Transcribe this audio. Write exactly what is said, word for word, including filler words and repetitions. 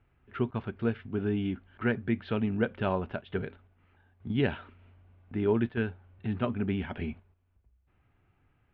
truck off a cliff with a great big sodding reptile attached to it. Yeah, the auditor is not going to be happy.